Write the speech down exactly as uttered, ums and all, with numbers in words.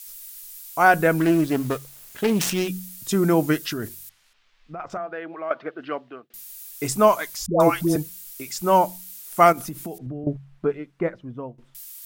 I had them losing, but clean sheet, two nil victory. That's how they would like to get the job done. It's not exciting. It's not fancy football, but it gets results.